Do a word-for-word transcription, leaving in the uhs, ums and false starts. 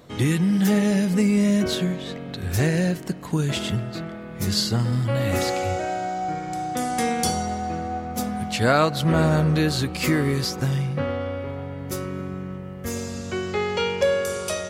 Didn't have the answers to half the questions his son asked him. A child's mind is a curious thing.